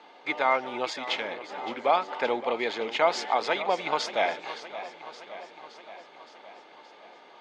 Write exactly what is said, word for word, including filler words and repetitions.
Digitální nosiče, hudba, kterou prověřil čas a zajímaví hosté.